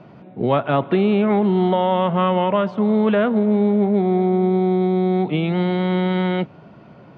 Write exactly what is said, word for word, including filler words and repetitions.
وأطيعوا الله ورسوله إن